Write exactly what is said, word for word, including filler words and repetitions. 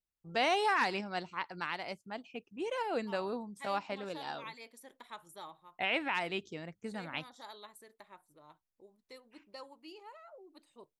بايع عليهم الح... معلقة ملح كبيرة اه، وندوبهم سوا هيك ما حلو شاء الله الأول. عليك صرت حافظاها. عيب عليكي، مركزة شايفة ما شاء معاكي. الله صرت حافظاها، وبت... وبتذوبيها وبتحطي